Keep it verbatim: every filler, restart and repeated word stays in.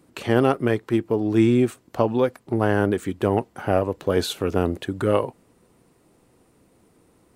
cannot make people leave public land if you don't have a place for them to go.